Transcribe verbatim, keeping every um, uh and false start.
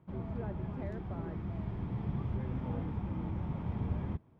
I'd be terrified.